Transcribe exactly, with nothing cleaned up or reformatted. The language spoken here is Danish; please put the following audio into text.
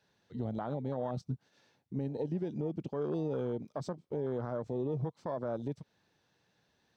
Johan Lange var mere overraskende. Men alligevel noget bedrøvet. Øh, og så øh, har jeg jo fået noget hug for at være lidt